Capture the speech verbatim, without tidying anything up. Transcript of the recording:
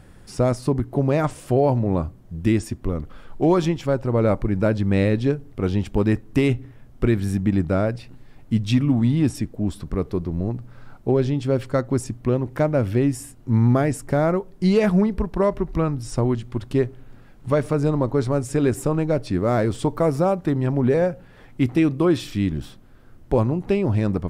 sobre como é a fórmula desse plano. Ou a gente vai trabalhar por idade média, para a gente poder ter previsibilidade e diluir esse custo para todo mundo, ou a gente vai ficar com esse plano cada vez mais caro e é ruim para o próprio plano de saúde, porque vai fazendo uma coisa chamada seleção negativa. Ah, eu sou casado, tenho minha mulher e tenho dois filhos. Pô, não tenho renda para